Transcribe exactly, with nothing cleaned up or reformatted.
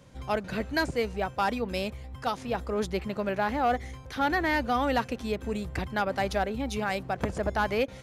और घटना से व्यापारियों में काफी आक्रोश देखने को मिल रहा है और थाना नया गांव इलाके की ये पूरी घटना बताई जा रही है। जी हाँ, एक बार फिर से बता दे